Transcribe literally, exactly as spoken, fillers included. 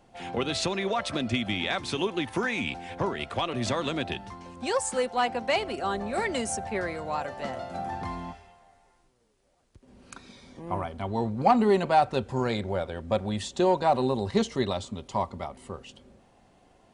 Or the Sony Watchman T V, absolutely free. Hurry, quantities are limited. You'll sleep like a baby on your new Superior waterbed. All right, now we're wondering about the parade weather, but we've still got a little history lesson to talk about first.